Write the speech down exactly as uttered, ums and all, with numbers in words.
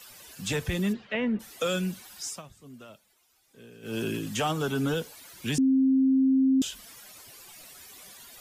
cephenin en ön safında e, canlarını risk